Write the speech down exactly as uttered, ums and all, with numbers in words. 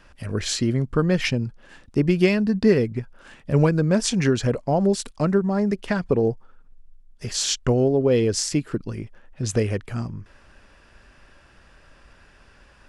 and receiving permission, they began to dig, and when the messengers had almost undermined the capital, they stole away as secretly as they had come.